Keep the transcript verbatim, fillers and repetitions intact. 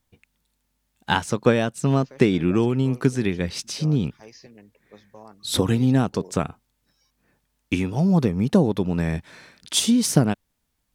あそこへ集まっている浪人崩れが七人。それにな、とっつぁん。今まで見たこともねえ小さな